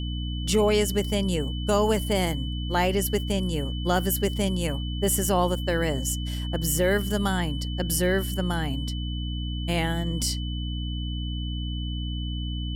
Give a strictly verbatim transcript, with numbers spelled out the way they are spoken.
Joy is within you. Go within. Light is within you. Love is within you. This is all that there is. Observe the mind. Observe the mind. And